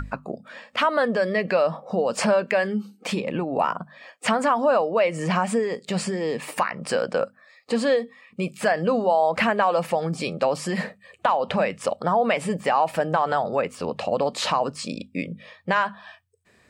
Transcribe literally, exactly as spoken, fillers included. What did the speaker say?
过，他们的那个火车跟铁路啊，常常会有位置它是就是反着的，就是你整路哦看到的风景都是倒退走，然后我每次只要分到那种位置，我头都超级晕。那